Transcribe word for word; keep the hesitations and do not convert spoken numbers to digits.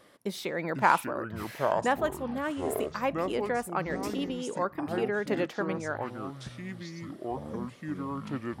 is sharing your password. Sharing your password. Netflix will now use the I P Netflix address on your T V or computer to determine your on your T V or computer to determine